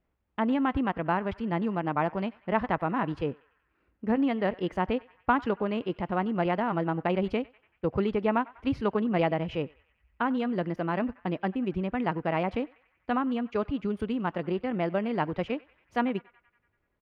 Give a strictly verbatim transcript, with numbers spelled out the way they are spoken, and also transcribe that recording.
આ નિયમમાંથી માત્ર બાર વર્ષથી નાની ઉંમરના બાળકોને રાહત આપવામાં આવી છે. ઘરની અંદર એકસાથે પાંચ લોકોને એકઠા થવાની મર્યાદા અમલમાં મુકાઈ રહી છે, તો ખુલ્લી જગ્યામાં ત્રીસ લોકોની મર્યાદા રહેશે. આ નિયમ લગ્ન સમારંભ અને અંતિમ વિધિને પણ લાગુ કરાયા છે. તમામ નિયમ ચોથી જૂન સુધી માત્ર ગ્રેટર મેલબર્નને લાગુ થશે. સામે